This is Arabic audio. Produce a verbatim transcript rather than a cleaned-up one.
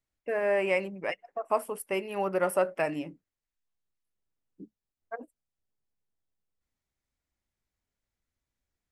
آه، يعني بيبقى ليها تخصص تاني ودراسات تانية.